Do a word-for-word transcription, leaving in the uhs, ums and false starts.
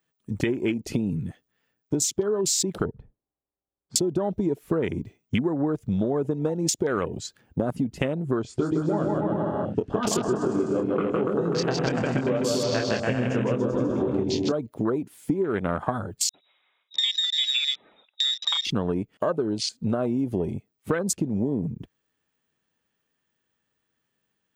Day eighteen. The Sparrow's Secret. So don't be afraid. You are worth more than many sparrows. Matthew ten, verse thirty-one. The possibility of things happening to us at the hands of other people can strike great fear in our hearts. Additionally, others naively. Friends can wound.